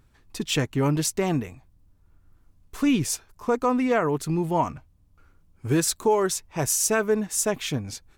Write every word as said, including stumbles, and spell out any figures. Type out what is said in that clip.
to check your understanding. Please click on the arrow to move on. This course has seven sections,